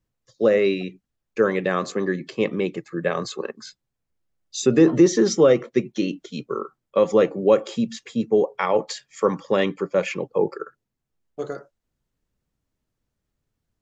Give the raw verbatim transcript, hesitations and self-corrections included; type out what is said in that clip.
play during a downswing, or you can't make it through downswings. So th- this is like the gatekeeper of like what keeps people out from playing professional poker. Okay.